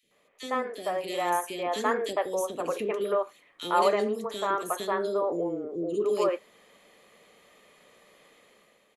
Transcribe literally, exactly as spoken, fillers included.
Tanta desgracia, tanta cosa. Por ejemplo, ahora mismo estaban pasando un un grupo de